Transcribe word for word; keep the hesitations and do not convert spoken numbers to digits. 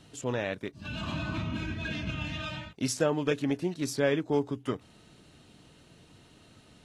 sona erdi. İstanbul'daki miting İsrail'i korkuttu.